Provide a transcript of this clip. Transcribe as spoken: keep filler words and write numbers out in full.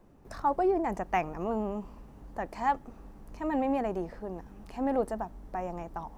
เขาก็ยืนยันจะแต่งนะมึงแต่แค่แค่มันไม่มีอะไรดีขึ้นอะแค่ไม่รู้จะแบบไปยังไงต่อ